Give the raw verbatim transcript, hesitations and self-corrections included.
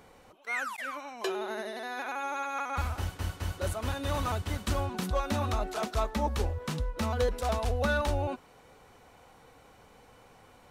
Tazameni una kitu mfukoni unataka kuku, naleta uweu.